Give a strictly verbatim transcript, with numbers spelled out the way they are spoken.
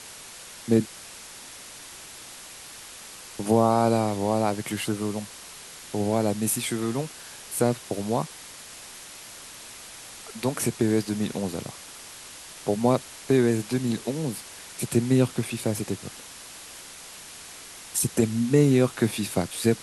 Mais voilà, voilà, avec le cheveu long. Voilà, mais ces cheveux longs, ça pour moi, donc c'est PES deux mille onze alors. Pour moi, PES deux mille onze, c'était meilleur que FIFA à cette époque. C'était meilleur que FIFA. Tu sais